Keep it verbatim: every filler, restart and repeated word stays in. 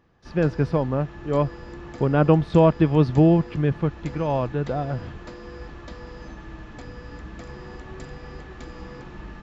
svenska sommar. Ja. Och när de sa att det var svårt med fyrtio grader där.